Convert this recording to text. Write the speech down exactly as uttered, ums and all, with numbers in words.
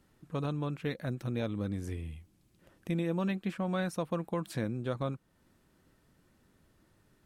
প্রধানমন্ত্রী Anthony Albanese. তিনি এমন একটি সময়ে সফর করছেন যখন